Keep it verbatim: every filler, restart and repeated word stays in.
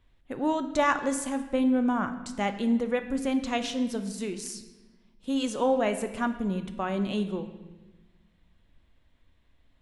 It will doubtless have been remarked that in the representations of Zeus, he is always accompanied by an eagle.